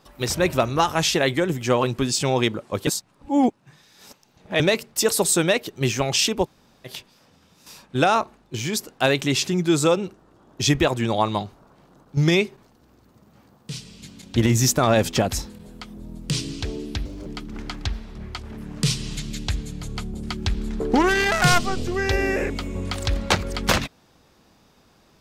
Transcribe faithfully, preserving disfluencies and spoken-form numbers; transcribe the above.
Mais ce mec va m'arracher la gueule vu que je vais avoir une position horrible. Ok. Ouh. Hey, mec, tire sur ce mec, mais je vais en chier pour ce mec. Là, juste avec les schlings de zone, j'ai perdu normalement. Mais il existe un rêve, chat. We have a dream!